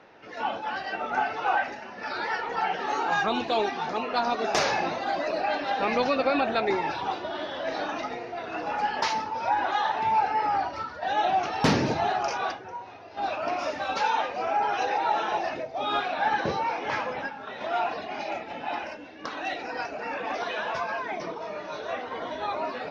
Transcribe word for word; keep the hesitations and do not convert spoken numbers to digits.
हम तो हम कहाँ कुछ हम लोगों को कोई मतलब नहीं है।